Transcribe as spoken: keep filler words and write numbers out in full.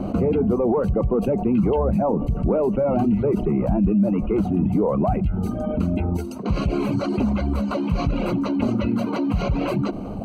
catered to the work of protecting your health, welfare, and safety, and in many cases, your life.